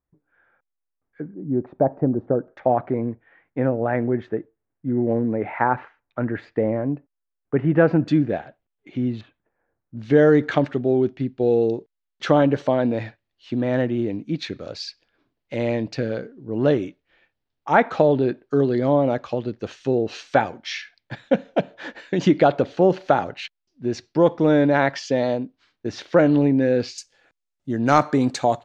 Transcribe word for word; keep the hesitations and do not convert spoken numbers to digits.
You expect him to start talking in a language that you only half understand, but he doesn't do that. He's very comfortable with people, trying to find the humanity in each of us and to relate. I called it early on, I called it the full Fouch. You got the full Fouch, this Brooklyn accent, this friendliness. You're not being talked